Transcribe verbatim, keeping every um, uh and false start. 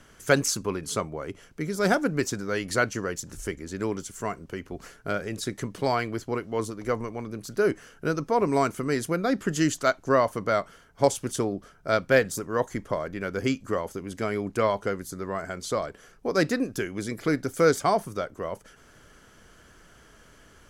defensible in some way, because they have admitted that they exaggerated the figures in order to frighten people uh, into complying with what it was that the government wanted them to do. And at the bottom line for me is when they produced that graph about hospital uh, beds that were occupied, you know, the heat graph that was going all dark over to the right-hand side, what they didn't do was include the first half of that graph,